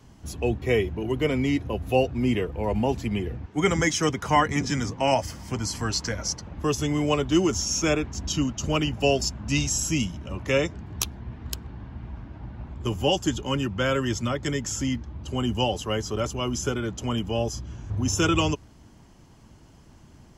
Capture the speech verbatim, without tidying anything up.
it's okay, but we're gonna need a voltmeter or a multimeter. We're gonna make sure the car engine is off for this first test. First thing we wanna do is set it to twenty volts D C, okay? The voltage on your battery is not gonna exceed twenty volts, right? So that's why we set it at twenty volts. We set it on the